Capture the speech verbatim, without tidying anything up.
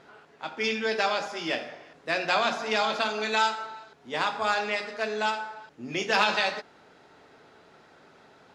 අපි ඉල්ලුවේ දවස් සීයයි. දැන් දවස් සීය අවසන් වෙලා යහපාලනය ඇති කළා නිදහස ඇති